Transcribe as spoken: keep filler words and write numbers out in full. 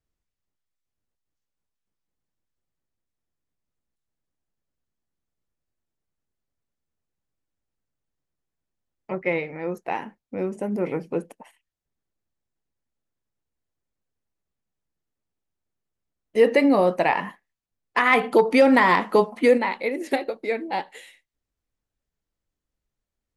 Ok, me gusta, me gustan tus respuestas. Yo tengo otra. Ay, copiona, copiona, eres una copiona.